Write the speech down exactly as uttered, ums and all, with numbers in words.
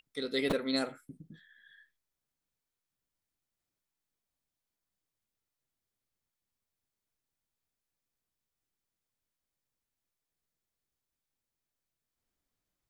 que lo tenés que terminar.